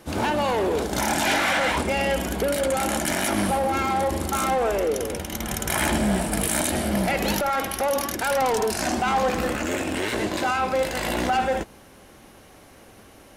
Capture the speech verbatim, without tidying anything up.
Hello, welcome to Cloud Power. It's our coach, hello, Star eleven.